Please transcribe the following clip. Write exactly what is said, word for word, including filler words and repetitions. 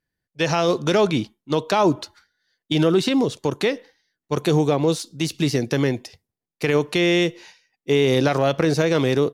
dejado groggy, knockout, y no lo hicimos. ¿Por qué? Porque jugamos displicentemente. Creo que eh, la rueda de prensa de Gamero